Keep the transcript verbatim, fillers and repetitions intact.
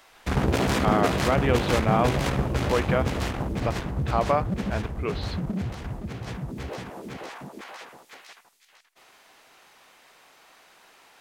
are Radio Zonal, Troika, Taba and Plus.